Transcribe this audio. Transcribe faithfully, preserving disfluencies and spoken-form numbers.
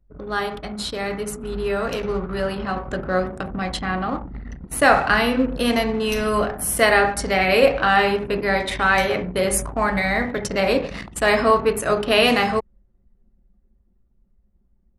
like and share this video. It will really help the growth of my channel. So I'm in a new setup today. I figure I try this corner for today. So I hope it's okay, and I hope